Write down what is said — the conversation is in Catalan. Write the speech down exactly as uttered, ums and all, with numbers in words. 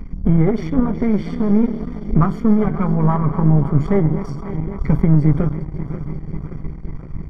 I eixa mateixa nit va somiar que volava com els ocells, que fins i tot